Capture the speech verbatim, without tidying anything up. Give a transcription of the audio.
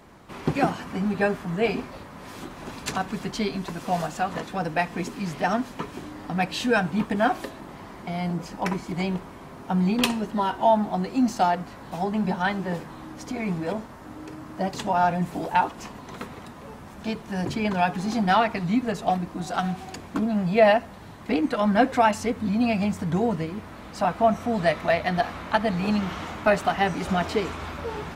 Yeah, then we go from there. I put the chair into the car myself, that's why the backrest is down. I make sure I'm deep enough, and obviously then I'm leaning with my arm on the inside, holding behind the steering wheel. That's why I don't fall out. Get the chair in the right position. Now I can leave this on because I'm leaning here, bent arm, no tricep, leaning against the door there, so I can't fall that way, and the other leaning post I have is my chair.